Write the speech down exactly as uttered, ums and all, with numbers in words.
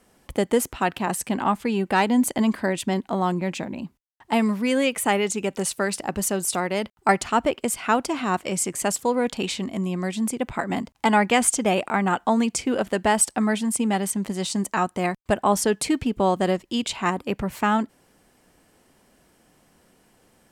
that this podcast can offer you guidance and encouragement along your journey. I am really excited to get this first episode started. Our topic is how to have a successful rotation in the emergency department, and our guests today are not only two of the best emergency medicine physicians out there, but also two people that have each had a profound